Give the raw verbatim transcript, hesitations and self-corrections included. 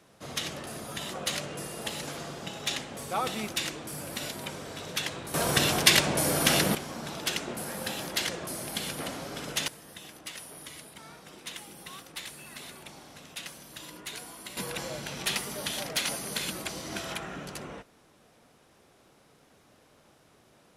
David!